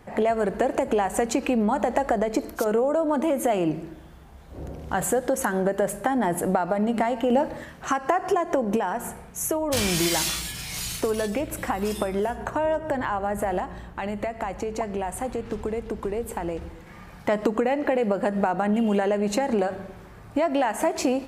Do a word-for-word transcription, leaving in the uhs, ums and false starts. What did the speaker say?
टाकल्यावर तर त्या ग्लासाची किंमत आता कदाचित करोडोमध्ये जाईल असं तो सांगत असतानाच बाबांनी काय केलं, हातातला तो ग्लास सोडून दिला. तो लगेच खाली पडला, खळकन आवाज आला आणि त्या काचेच्या ग्लासाचे तुकडे तुकडे झाले. त्या तुकड्यांकडे बघत बाबांनी मुलाला विचारलं, या ग्लासाची